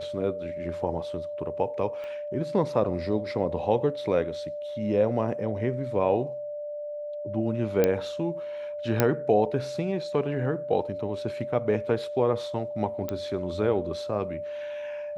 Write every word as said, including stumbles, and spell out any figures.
né, de informações da cultura pop e tal, eles lançaram um jogo chamado Hogwarts Legacy, que é, uma, é um revival do universo de Harry Potter sem a história de Harry Potter. Então você fica aberto à exploração como acontecia no Zelda, sabe?